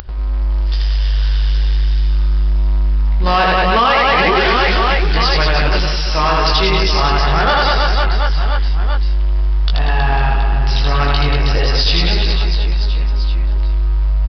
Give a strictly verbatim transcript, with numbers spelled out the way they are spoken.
Like, like, like, just went over the side of the student side and right here it says student.